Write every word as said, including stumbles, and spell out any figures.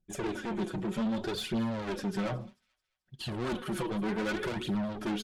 les triple, les triple fermentations, et cetera, qui vont être plus fortes en degré d'alcool, qui vont monter